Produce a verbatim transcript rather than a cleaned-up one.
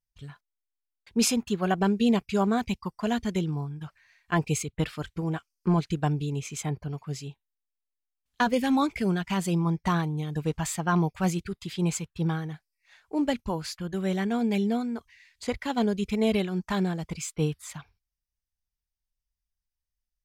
Mi sentivo la bambina più amata e coccolata del mondo, anche se per fortuna molti bambini si sentono così. Avevamo anche una casa in montagna dove passavamo quasi tutti i fine settimana, un bel posto dove la nonna e il nonno cercavano di tenere lontana la tristezza.